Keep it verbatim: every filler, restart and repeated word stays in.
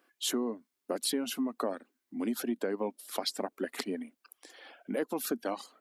So, wat sê ons vir mekaar? Moenie vir die duiwel vasdra plek gee nie. En ek wil vandag